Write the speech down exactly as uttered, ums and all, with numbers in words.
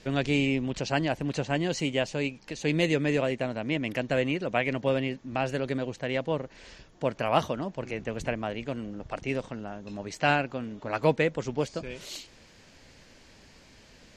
Vengo aquí muchos años, hace muchos años y ya soy soy medio medio gaditano también. Me encanta venir, lo que pasa es que no puedo venir más de lo que me gustaría por por trabajo, ¿no? Porque tengo que estar en Madrid con los partidos, con, la, con Movistar, con, con la COPE, por supuesto. Sí.